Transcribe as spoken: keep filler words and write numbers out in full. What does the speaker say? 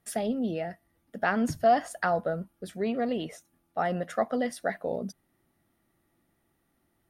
The same year, the band's first album was re-released by Metropolis Records.